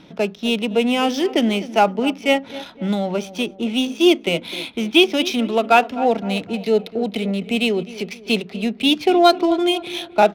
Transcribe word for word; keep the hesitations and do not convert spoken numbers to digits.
какие-либо неожиданные события, новости и визиты. Здесь очень благотворный идет утренний период секстиль к Юпитеру от Луны,